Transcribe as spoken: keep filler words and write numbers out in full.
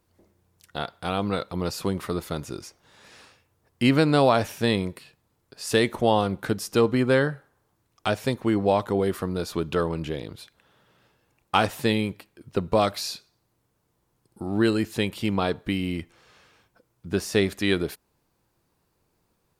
uh, and I'm gonna I'm gonna swing for the fences. Even though I think Saquon could still be there, I think we walk away from this with Derwin James. I think the Bucs really think he might be the safety of the